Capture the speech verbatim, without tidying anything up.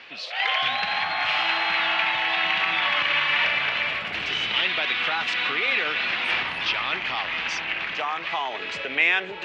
Designed by the craft's creator, John Collins. John Collins, the man who